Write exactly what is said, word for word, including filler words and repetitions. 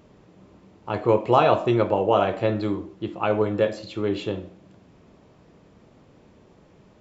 I could apply or think about what I can do if I were in that situation